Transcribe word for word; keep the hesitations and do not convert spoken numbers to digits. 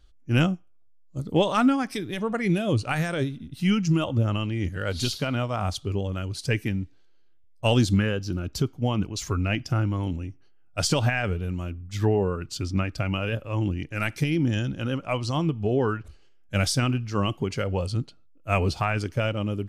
You know? Well, I know I could, everybody knows I had a huge meltdown on the air. I'd just gotten out of the hospital and I was taking all these meds, and I took one that was for nighttime only. I still have it in my drawer. It says nighttime only. And I came in and I was on the board and I sounded drunk, which I wasn't. I was high as a kite on other